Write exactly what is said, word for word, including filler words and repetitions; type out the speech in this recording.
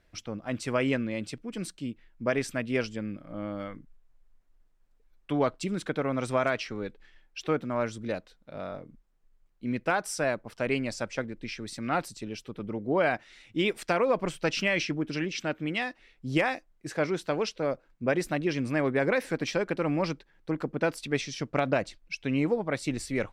что он антивоенный и антипутинский, Борис Надеждин, э, ту активность, которую он разворачивает, что это, на ваш взгляд? Э, имитация, повторение Собчак две тысячи восемнадцать или что-то другое? И второй вопрос, уточняющий, будет уже лично от меня. Я исхожу из того, что Борис Надеждин, зная его биографию, это человек, который может только пытаться тебя еще продать, что не его попросили сверху,